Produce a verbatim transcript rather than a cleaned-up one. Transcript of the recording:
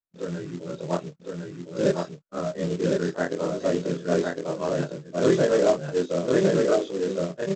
during their youth, so watching during their youth, uh, and we get very practical, uh, study things, very practical, all that. The reason I bring it up is, uh, the reason I bring it up is, uh, I think